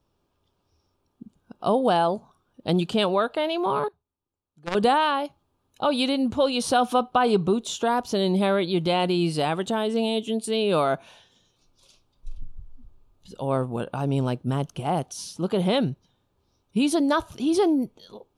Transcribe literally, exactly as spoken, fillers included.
Oh, well. And you can't work anymore? Go die. Oh, you didn't pull yourself up by your bootstraps and inherit your daddy's advertising agency or... Or what, I mean, like Matt Gaetz. Look at him. He's a nothing, he's a,